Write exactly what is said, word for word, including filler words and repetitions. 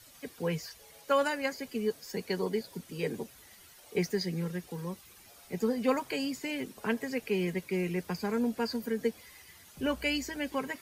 pues todavía se quedó, se quedó discutiendo este señor de color. Entonces yo lo que hice, antes de que, de que le pasaran un paso enfrente, lo que hice mejor de